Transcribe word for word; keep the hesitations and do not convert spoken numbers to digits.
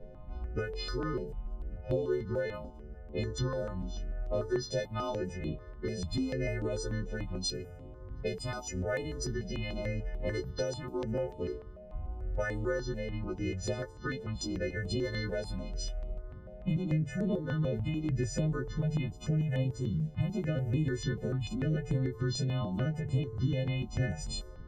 That's true. Holy Grail, in terms of this technology, is D N A resonant frequency. It taps right into the D N A, and it does it remotely by resonating with the exact frequency that your D N A resonates. In an internal memo dated December twentieth, twenty nineteen, Pentagon leadership urged military personnel not to take D N A tests.